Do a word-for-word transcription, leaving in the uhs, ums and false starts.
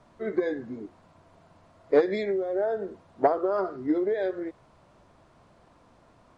dendi. Emir veren bana yürü emri.